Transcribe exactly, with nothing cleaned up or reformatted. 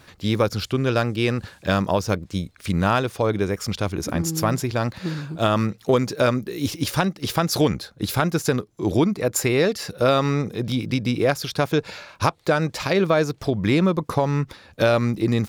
die jeweils eine Stunde lang gehen, ähm, außer die finale Folge der sechsten Staffel ist eins zwanzig lang. Mhm. Ähm, und ähm, ich, ich fand ich fand's rund. Ich fand es dann rund erzählt, ähm, die, die, die erste Staffel. Hab dann teilweise Probleme bekommen ähm, in den